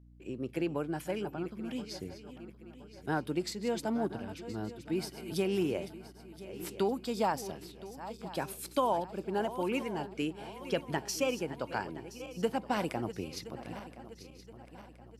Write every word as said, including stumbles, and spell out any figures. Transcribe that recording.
Η μικρή μπορεί να θέλει να πάει να το γνωρίσει. Να του ρίξει δύο στα μούτρα, να του πει γελίε. Φτού και γεια σας. Και αυτό πρέπει να είναι πολύ δυνατή και να ξέρει γιατί το κάνει. Δεν θα πάρει ικανοποίηση ποτέ.